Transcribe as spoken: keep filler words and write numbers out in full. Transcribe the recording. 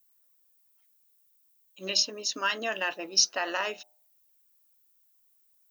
En ese mismo año la revista Life